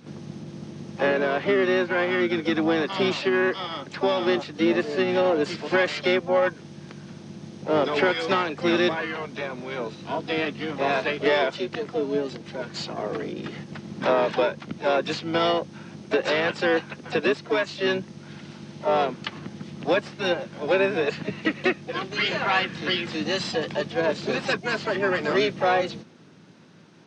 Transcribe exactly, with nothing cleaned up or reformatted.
And uh, here it is right here. You're going to get to win a t-shirt, a twelve inch Adidas single, this fresh skateboard. Uh, truck's not included. Buy your own damn wheels. All day at Juvenile yeah, State. Yeah, cheap to include wheels and trucks. Sorry. Uh, but uh, just mail the answer to this question. Um, what's the, what is it? Free prize to this uh, address. This address right here right now. Free prize.